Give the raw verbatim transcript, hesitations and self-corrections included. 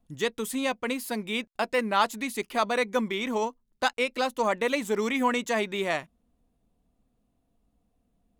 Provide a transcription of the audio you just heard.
ਜੇ ਤੁਸੀਂ ਆਪਣੀ ਸੰਗੀਤ ਅਤੇ ਨਾਚ ਦੀ ਸਿੱਖਿਆ ਬਾਰੇ ਗੰਭੀਰ ਹੋ ਤਾਂ ਇਹ ਕਲਾਸ ਤੁਹਾਡੇ ਲਈ ਜ਼ਰੂਰੀ ਹੋਣੀ ਚਾਹੀਦੀ ਹੈ।